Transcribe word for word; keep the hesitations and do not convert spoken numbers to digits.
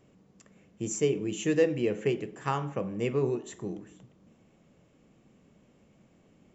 he said we shouldn't be afraid to come from neighbourhood schools